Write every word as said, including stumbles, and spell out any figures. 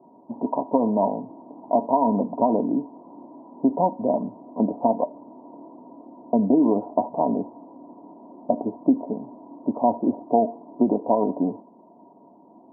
to Capernaum, a town of Galilee. He taught them on the Sabbath, and they were astonished at his teaching, because he spoke with authority.